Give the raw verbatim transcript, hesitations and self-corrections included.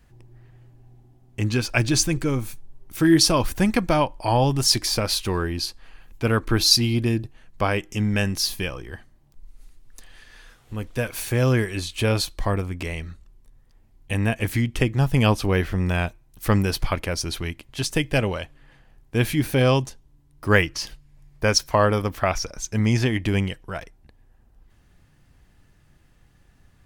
And just, I just think of, for yourself, think about all the success stories that are preceded by immense failure. Like, that failure is just part of the game. And that, if you take nothing else away from that, from this podcast this week, just take that away. That if you failed, great. That's part of the process. It means that you're doing it right.